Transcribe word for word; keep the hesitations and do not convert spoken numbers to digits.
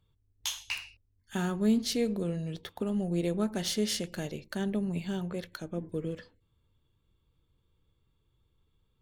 Ahabw'enki iguru niritukura omu bwire bw'akasheeshe kare kandi omu ihangwe rikaba bururu.